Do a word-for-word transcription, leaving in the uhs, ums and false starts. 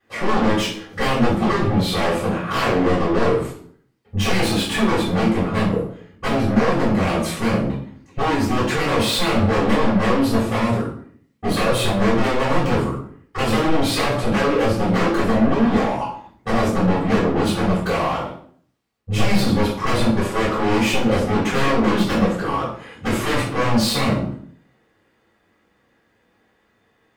through which God revealed himself and how we are to live. Jesus, too, is meek and humble, but he's more than God's friend. He is the eternal Son who alone knows the Father. He's also merely a lawgiver, presenting himself today as the yoke of a new law, and as the revealed wisdom of God. Jesus was present before creation as the eternal wisdom of God, the firstborn Son.